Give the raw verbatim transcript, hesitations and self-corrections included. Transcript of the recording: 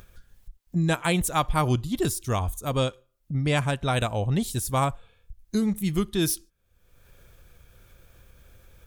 eine eins A-Parodie des Drafts, aber mehr halt leider auch nicht. Es war, irgendwie wirkte es